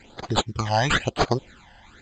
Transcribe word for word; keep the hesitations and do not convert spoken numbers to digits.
Diesen Bereich hat von